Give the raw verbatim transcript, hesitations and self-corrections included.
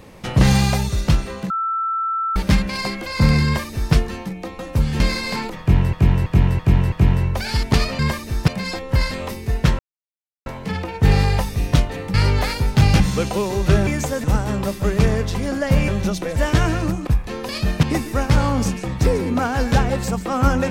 But pulled in, he said, on the bridge, he laid just down. He frowns, gee, my life's so fun.